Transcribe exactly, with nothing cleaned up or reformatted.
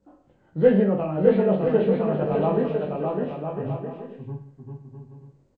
Δεν γίνονταν αλλιώς, έλα στα θέσεις να καταλάβεις.